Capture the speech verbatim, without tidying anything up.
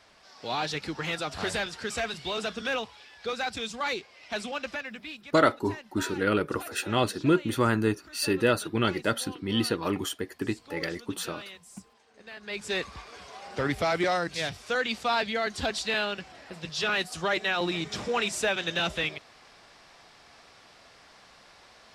Well, Ajay Cooper hands off to Chris Evans. Chris Evans blows up the middle, goes out to his right, has one defender to beat. Paraku, kui sul ei ole professionaalseid mõõtmisvahendeid, siis ei tea sa kunagi täpselt, millise valgusspektrit tegelikult saad. And that makes it thirty-five yards. Yeah, thirty-five yard touchdown as the Giants right now lead twenty-seven to nothing.